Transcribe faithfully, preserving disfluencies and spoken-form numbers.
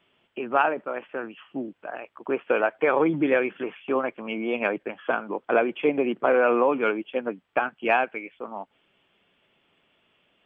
e vale per essere vissuta. Ecco, questa è la terribile riflessione che mi viene ripensando alla vicenda di Padre Dall'Olio, alla vicenda di tanti altri che sono